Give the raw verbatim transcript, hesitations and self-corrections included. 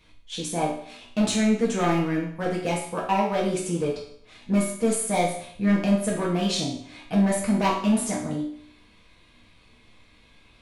she said, entering the drawing-room where the guests were already seated. "Miss Fisk says you're an insubordination and must come back instantly."